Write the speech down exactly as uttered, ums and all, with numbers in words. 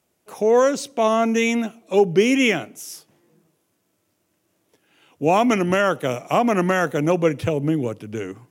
corresponding obedience. Well, I'm in America. I'm in America. Nobody tells me what to do.